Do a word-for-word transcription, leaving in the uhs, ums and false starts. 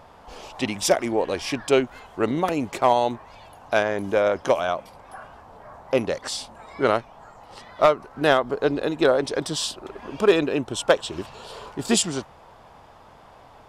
did exactly what they should do, remained calm, and uh, got out. Index, you know. Uh, now, and, and you know, and, and to put it in, in perspective, if this was a